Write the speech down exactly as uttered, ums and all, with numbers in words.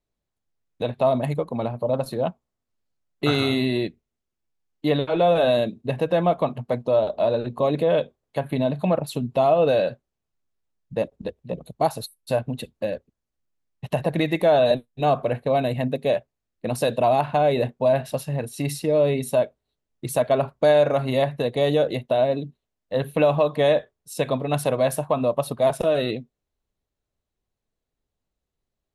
del Estado de México, como las afueras de la ciudad. Ajá. Y, y él habla de, de este tema con respecto a- al alcohol, que, que al final es como el resultado de, de, de- de lo que pasa. O sea, es mucho, eh, está esta crítica de, no, pero es que bueno, hay gente que, que no sé, trabaja y después hace ejercicio y, sa- y saca a los perros y este y aquello, y está el, el flojo que se compra unas cervezas cuando va para su casa y,